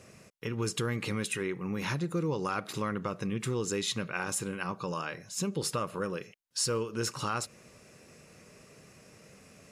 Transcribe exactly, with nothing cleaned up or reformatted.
It was during chemistry when we had to go to a lab to learn about the neutralization of acid and alkali. Simple stuff, really. So this class